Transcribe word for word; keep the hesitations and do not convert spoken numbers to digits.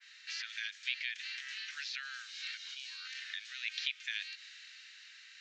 so that we could preserve the core and really keep that